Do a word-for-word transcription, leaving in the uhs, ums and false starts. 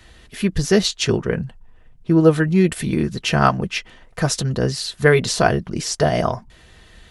If you possess children, he will have renewed for you the charm which custom does very decidedly stale.